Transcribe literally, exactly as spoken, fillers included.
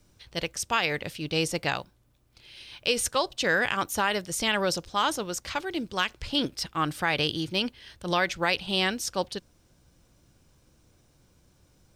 that expired a few days ago. A sculpture outside of the Santa Rosa Plaza was covered in black paint on Friday evening. The large right hand sculpted